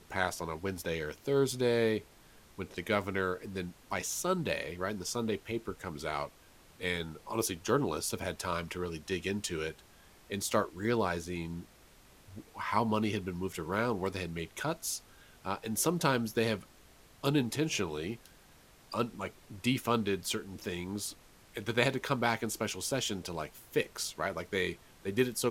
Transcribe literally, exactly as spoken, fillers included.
passed on a Wednesday or a Thursday, went to the governor, and then by Sunday, right, and the Sunday paper comes out, and honestly, journalists have had time to really dig into it and start realizing how money had been moved around, where they had made cuts, uh, and sometimes they have unintentionally, un, like, defunded certain things that they had to come back in special session to, like, fix, right? Like, they, they did it so